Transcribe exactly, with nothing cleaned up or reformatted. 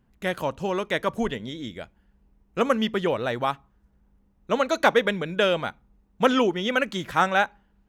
แกขอโทษแล้วแกก็พูดอย่างนี้อีกอะแล้วมันมีประโยชน์อะไรวะแล้วมันก็กลับไปเป็นเหมือนเดิมอะมันลูปอย่างนี้มันกี่ครั้งแล้ว